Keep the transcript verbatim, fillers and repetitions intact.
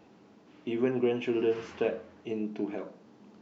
even grandchildren stepped in to help